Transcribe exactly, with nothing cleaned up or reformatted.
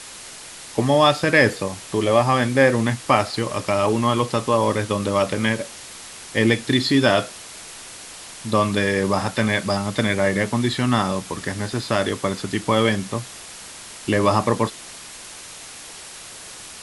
¿Cómo va a ser eso? Tú le vas a vender un espacio a cada uno de los tatuadores donde va a tener electricidad, donde vas a tener, van a tener aire acondicionado porque es necesario para ese tipo de eventos. Le vas a proporcionar